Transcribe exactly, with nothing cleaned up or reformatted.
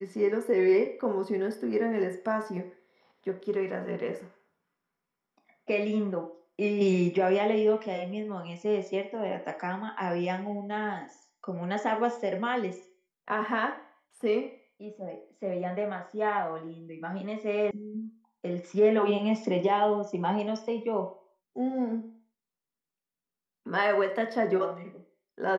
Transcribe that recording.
El cielo se ve como si uno estuviera en el espacio. Yo quiero ir a hacer eso. Qué lindo. Y yo había leído que ahí mismo en ese desierto de Atacama habían unas, como unas aguas termales Ajá, sí. y se, se veían demasiado lindo. Imagínese el, el cielo bien estrellado, se imagina usted y yo. Mm. Ma, de vuelta a Chayote. Ay, La